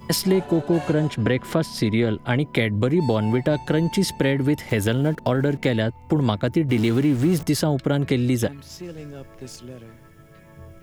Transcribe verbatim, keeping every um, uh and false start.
Nestle cocoa crunch breakfast cereal आनी Cadbury Bournvita crunchy spread with hazelnut order केल्यात पूण म्हाका ती डिलिव्हरी वीस दिसां उपरांत केल्ली जाय.